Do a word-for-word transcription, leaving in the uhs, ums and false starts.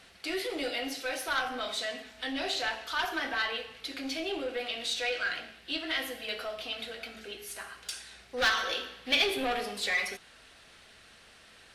Due to Newton's first law of motion, inertia caused my body to continue moving in a straight line, even as the vehicle came to a complete stop. Luckily, Mitten's motor's insurance was